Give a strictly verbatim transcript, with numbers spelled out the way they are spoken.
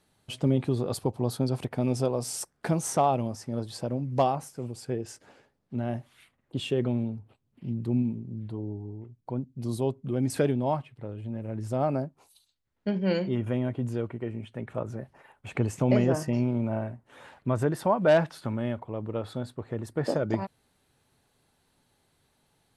acho também que os- as populações africanas, elas cansaram, assim, elas disseram, basta vocês, né, que chegam do, do, con- dos outros, do hemisfério norte, para generalizar, né, Uhum, e venham aqui dizer o que que a gente tem que fazer. Acho que eles estão meio exato. assim, né, mas eles são abertos também a colaborações, porque eles percebem Total.